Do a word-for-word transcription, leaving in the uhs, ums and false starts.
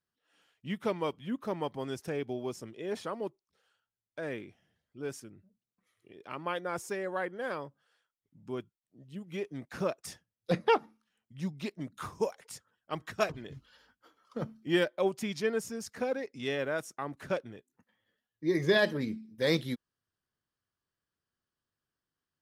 You come up, you come up on this table with some ish. I'm gonna, hey, listen, I might not say it right now, but you getting cut. You getting cut. I'm cutting it. Yeah, O T Genesis, cut it. Yeah, that's I'm cutting it. Yeah, exactly. Thank you.